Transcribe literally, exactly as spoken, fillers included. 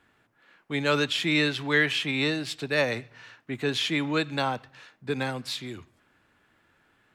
We know that she is where she is today because she would not denounce you.